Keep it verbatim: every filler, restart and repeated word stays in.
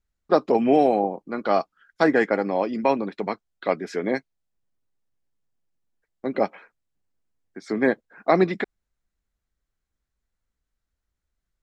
だともう、なんか、海外からのインバウンドの人ばっかですよね。なんか、ですよね。アメリカ